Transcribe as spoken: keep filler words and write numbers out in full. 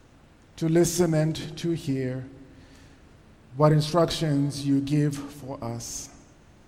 to listen and to hear what instructions you give for us.